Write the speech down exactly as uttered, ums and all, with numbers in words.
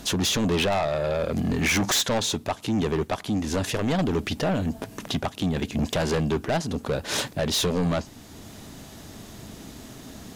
solution déjà euh, jouxtant ce parking. Il y avait le parking des infirmières de l'hôpital, un petit parking avec une quinzaine de places, donc euh, elles seront maintenant